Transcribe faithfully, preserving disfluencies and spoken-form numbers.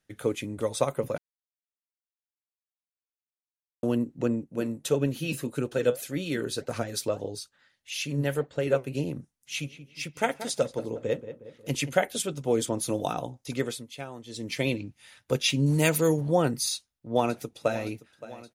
coaching girls soccer players. When when when Tobin Heath, who could have played up three years at the highest levels, she never played up a game. She she practiced up a little bit, and she practiced with the boys once in a while to give her some challenges in training, but she never once wanted to play